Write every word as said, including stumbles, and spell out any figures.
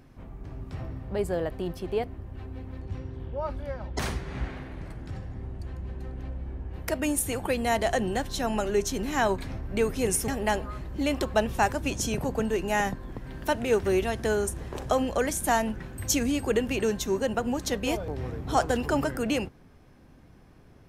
Bây giờ là tin chi tiết. Các binh sĩ Ukraine đã ẩn nấp trong mạng lưới chiến hào, điều khiển súng hạng nặng, liên tục bắn phá các vị trí của quân đội Nga. Phát biểu với Reuters, ông Oleksandr, chỉ huy của đơn vị đồn trú gần Bakhmut cho biết, họ tấn công các cứ điểm